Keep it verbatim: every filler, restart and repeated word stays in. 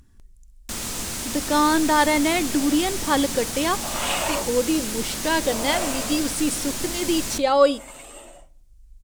दुकानदारै ने डूरियन फल कट्टेआ ते ओह्दी मुश्का कन्नै मिगी उस्सी सु'ट्टने दी इच्छेआ होई।